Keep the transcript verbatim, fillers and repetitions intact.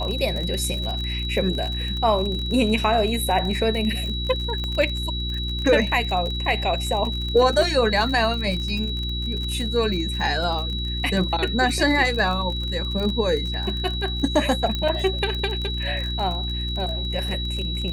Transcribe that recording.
一点的就行了什么的。哦，你你好有意思啊！你说那个恢复，对，太搞太搞笑了。我都有两百万美金去做理财了，对吧？那剩下一百万我不得挥霍一下？嗯嗯，就很挺挺